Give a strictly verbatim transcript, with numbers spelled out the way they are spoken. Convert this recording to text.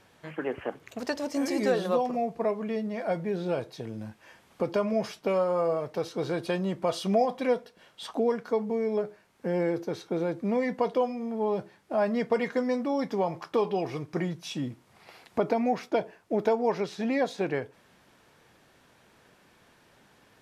Вот это вот индивидуальный вопрос. Из дома управления обязательно. Потому что, так сказать, они посмотрят, сколько было, э, так сказать, ну и потом они порекомендуют вам, кто должен прийти. Потому что у того же слесаря